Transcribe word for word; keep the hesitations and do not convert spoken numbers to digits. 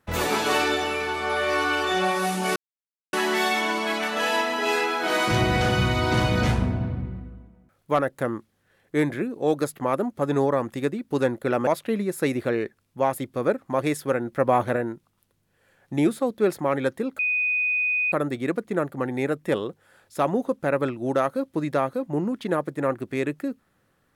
வணக்கம். இன்று ஆகஸ்ட் மாதம் பதினோராம் திகதி புதன்கிழமை. ஆஸ்திரேலிய செய்திகள் வாசிப்பவர் Maheswaran Prabhakaran. New south Wales மாநிலத்தில் கடந்த இருபத்தி நான்கு மணி நேரத்தில் சமூக பரவல் ஊடாக புதிதாக முன்னூற்றி நாற்பத்தி நான்கு பேருக்கு